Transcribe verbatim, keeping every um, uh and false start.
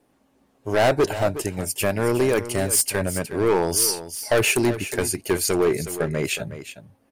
Rabbit hunting is generally against tournament rules, partially because it gives away information.